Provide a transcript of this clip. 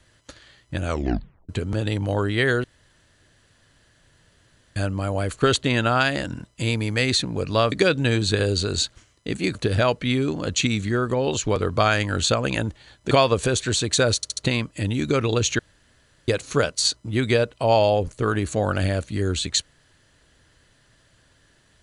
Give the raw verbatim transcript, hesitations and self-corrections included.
And I lived to many more years. And my wife Christy and I and Amy Mason would love. The good news is, is if you to help you achieve your goals, whether buying or selling, and they call the Pfister Success Team, and you go to list your get Fritz. You get all thirty-four and a half years experience.